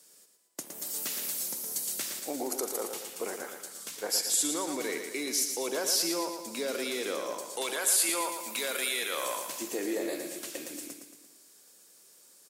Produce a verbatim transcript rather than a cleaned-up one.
Un gusto estar por acá. Gracias. Su nombre es Horacio Guerriero. Horacio Guerriero. Si te vienen en